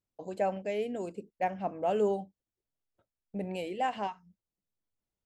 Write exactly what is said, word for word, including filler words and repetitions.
ở trong cái nồi thịt đang hầm đó luôn. Mình nghĩ là hầm.